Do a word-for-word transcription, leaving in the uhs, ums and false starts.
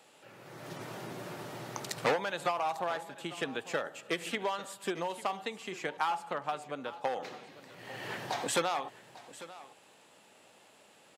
A woman is not authorized to teach in the church. If she wants to know something, she should ask her husband at home. So now, so now